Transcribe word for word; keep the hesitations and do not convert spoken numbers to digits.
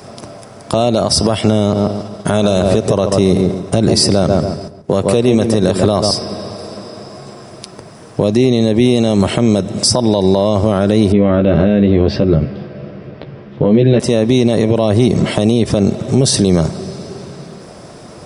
قال: أصبحنا على فطرة الإسلام وكلمة الإخلاص ودين نبينا محمد صلى الله عليه وعلى آله وسلم وملة أبينا إبراهيم حنيفا مسلما